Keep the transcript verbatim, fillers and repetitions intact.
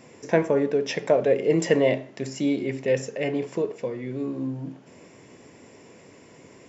It's time for you to check out the internet to see if there's any food for you.